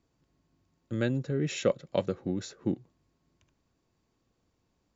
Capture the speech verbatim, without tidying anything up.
A mandatory shot of the Who's Who.